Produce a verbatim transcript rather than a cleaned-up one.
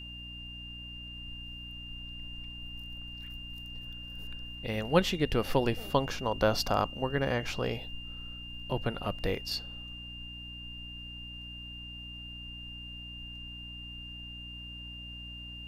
And once you get to a fully functional desktop, we're going to actually open updates.